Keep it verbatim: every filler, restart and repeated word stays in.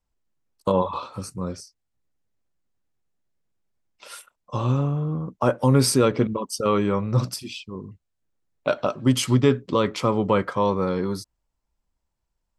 Oh, that's nice. Uh, I honestly I could not tell you. I'm not too sure. Uh, uh, which we did like travel by car there. It was